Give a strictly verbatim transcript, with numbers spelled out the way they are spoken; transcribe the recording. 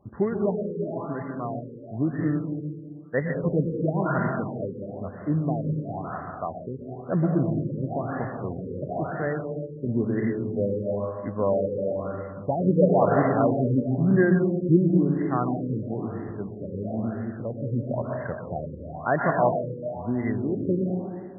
Impuls noch, ich möchte mal wissen, welches Potenzial habe ich denn eigentlich noch in meinem Startpraxis? Dann buchen Sie einfach ein Gespräch, in wir reden über, über darüber, was also mit Ihnen hingehen kann und wo ich das vielleicht nicht ausgeschöpft habe. Einfach auf w w w punkt